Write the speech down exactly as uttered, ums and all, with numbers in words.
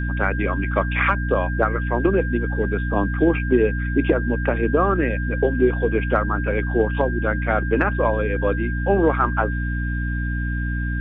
متحده آمریکا که حتی در رفراندوم اقلیم کردستان پشت به یکی از متحدان عمده خودش در منطقه کردها بودن که به نفع آقای عبادی اون رو هم از